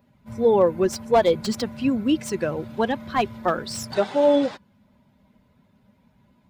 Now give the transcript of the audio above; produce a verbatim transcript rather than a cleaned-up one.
floor was flooded just a few weeks ago when a pipe burst. The whole